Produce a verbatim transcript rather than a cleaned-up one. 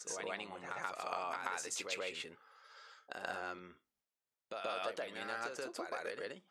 or anyone would have about this situation. Um, but I don't know how to talk about it, really.